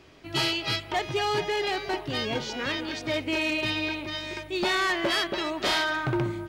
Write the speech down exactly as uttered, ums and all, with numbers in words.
ترتیو در پکی اشنا نشته دی یا الله توبه